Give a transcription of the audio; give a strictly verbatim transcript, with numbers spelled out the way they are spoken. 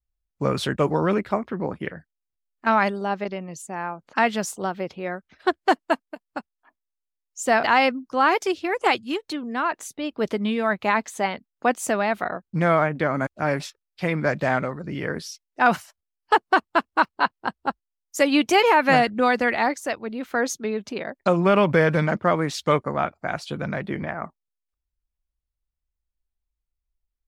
closer, but we're really comfortable here. Oh, I love it in the South. I just love it here. So I'm glad to hear that you do not speak with a New York accent whatsoever. No, I don't. I, I've tamed that down over the years. Oh, so you did have a yeah. Northern accent when you first moved here? A little bit, and I probably spoke a lot faster than I do now.